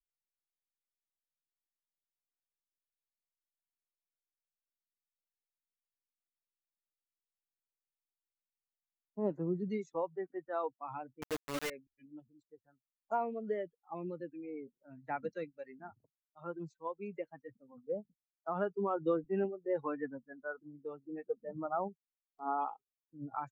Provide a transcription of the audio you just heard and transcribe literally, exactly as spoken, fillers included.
হ্যাঁ, তুমি যদি সব দেখতে চাও পাহাড় থেকে ধরে বিভিন্ন হিল স্টেশন, তার মধ্যে আমার মতে তুমি আহ, যাবে তো একবারই না, তাহলে তুমি সবই দেখার চেষ্টা করবে। তাহলে তোমার দশ দিনের মধ্যে হয়ে যাবে প্ল্যানটা। তুমি দশ দিনের একটা প্ল্যান বানাও। আহ উম,